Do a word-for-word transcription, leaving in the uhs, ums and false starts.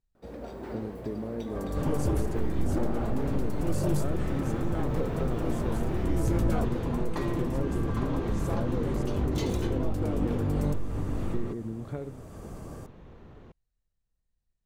En un jardín